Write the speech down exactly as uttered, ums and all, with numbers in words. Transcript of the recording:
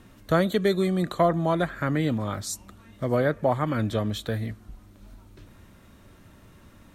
تا اینکه بگوییم این کار مال همه ما است و باید با هم انجامش دهیم.